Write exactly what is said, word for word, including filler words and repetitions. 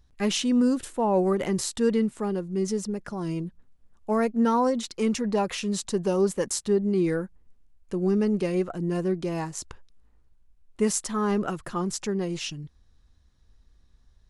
As she moved forward and stood in front of Missus McLean, or acknowledged introductions to those that stood near, the women gave another gasp, this time of consternation.